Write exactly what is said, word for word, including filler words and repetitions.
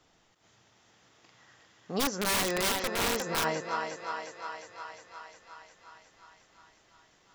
Не знаю, этого не знает.